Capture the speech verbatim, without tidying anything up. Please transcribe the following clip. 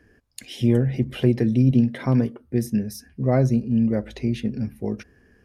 Here he played the leading comic business, rising in reputation and fortune.